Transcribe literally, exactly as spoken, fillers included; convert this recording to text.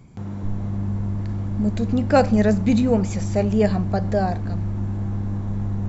мы тут никак не разберемся с олегом подарком